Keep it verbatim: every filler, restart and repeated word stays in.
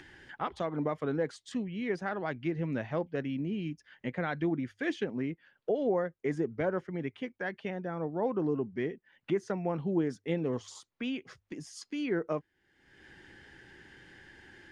I'm talking about for the next two years, how do I get him the help that he needs? And can I do it efficiently? Or is it better for me to kick that can down the road a little bit, get someone who is in the spe- sphere of